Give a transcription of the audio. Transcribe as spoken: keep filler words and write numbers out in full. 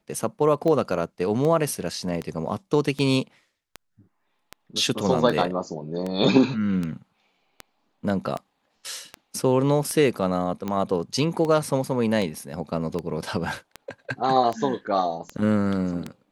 て札幌はこうだからって思われすらしないというか、もう圧倒的に首都なんで、存在感ありますもんね。うん、なんかそのせいかなと。まああと人口がそもそもいないですね、他のところ多分。ああ、そうか。うん。